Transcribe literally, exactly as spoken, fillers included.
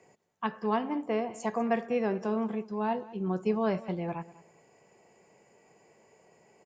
Actualmente se ha convertido en todo un ritual y motivo de celebración.